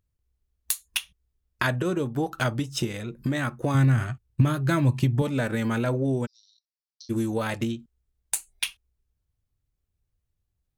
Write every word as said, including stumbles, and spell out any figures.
Adodo bok abichel me akwana ma gamo kibod la rema la wo wi wadi.